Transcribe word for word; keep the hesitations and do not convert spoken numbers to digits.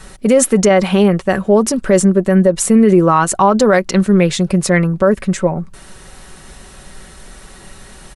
It is the dead hand that holds imprisoned within the obscenity laws all direct information concerning birth control.